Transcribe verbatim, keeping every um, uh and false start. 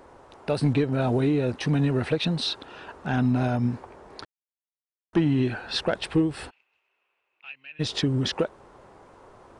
doesn't give away uh, too many reflections, and um, be scratch proof. I managed to scratch